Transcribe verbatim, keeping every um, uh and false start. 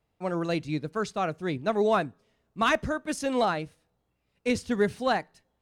I want to relate to you. The first thought of three. Number one, my purpose in life is to reflect